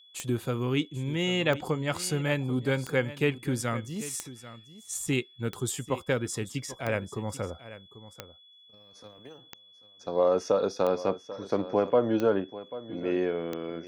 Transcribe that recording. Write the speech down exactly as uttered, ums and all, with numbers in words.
de favoris, mais la première semaine nous donne quand même quelques indices. C'est notre supporter des Celtics, Alan. Comment ça va ? Ça va bien. Ça va, ça, ça, ça, ça, ça ne pourrait pas mieux aller. Mais euh,